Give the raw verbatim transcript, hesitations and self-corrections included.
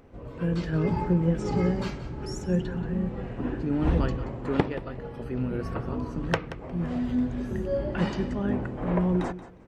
Burnt out from yesterday. I'm so tired. Do you want to like? Do you want to get like a coffee and one of those stuff or something? Yeah. I did like one.